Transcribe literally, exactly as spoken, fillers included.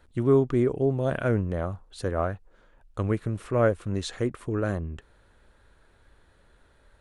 You will be all my own now, said I, and we can fly from this hateful land.